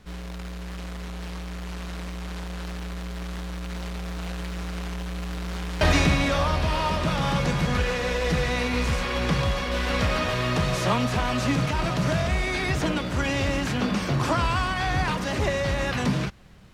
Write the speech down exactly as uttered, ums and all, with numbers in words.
Sometimes you gotta praise in the prison, cry out to heaven.